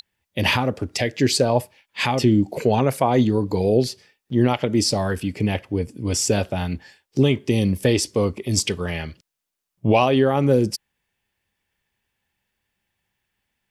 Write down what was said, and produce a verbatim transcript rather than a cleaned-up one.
and how to protect yourself, how to quantify your goals, you're not going to be sorry if you connect with, with Seth on LinkedIn, Facebook, Instagram. While you're on the